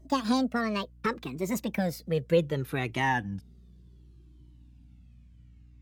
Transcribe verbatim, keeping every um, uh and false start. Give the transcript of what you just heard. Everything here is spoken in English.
Can't hand-pollinate pumpkins. Is this because we've bred them for our gardens?